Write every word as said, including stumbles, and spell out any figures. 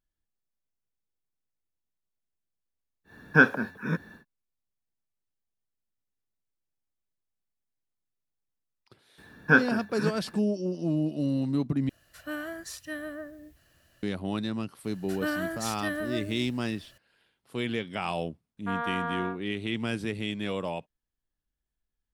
É, rapaz, eu acho que o, o, o meu primeiro foi errônea, mas foi boa, assim. Ah, errei, mas foi legal, entendeu? Errei, mas errei na Europa.